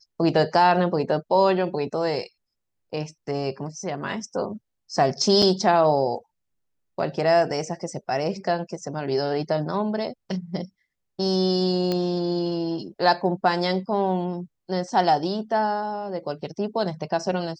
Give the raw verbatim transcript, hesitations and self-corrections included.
Un poquito de carne, un poquito de pollo, un poquito de, este, ¿cómo se llama esto? Salchicha o cualquiera de esas que se parezcan, que se me olvidó ahorita el nombre. Y la acompañan con una ensaladita de cualquier tipo. En este caso era una